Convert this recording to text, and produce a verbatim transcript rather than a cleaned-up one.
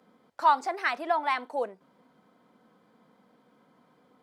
ของฉันหายที่โรงแรมคุณ